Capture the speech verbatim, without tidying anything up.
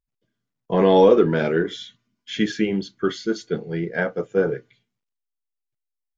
On all other matters, she seems persistently apathetic.